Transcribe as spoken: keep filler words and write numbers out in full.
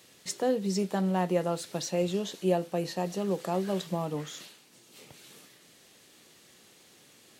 Els turistes visiten l'àrea dels passejos i el paisatge local dels moros.